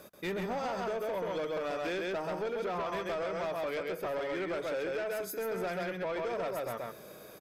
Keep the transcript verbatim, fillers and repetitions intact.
اینها اهداف آماده کننده تحول جهانی برای موفقیت فراگیر بشری در سیستم زمینی پایدار هستند.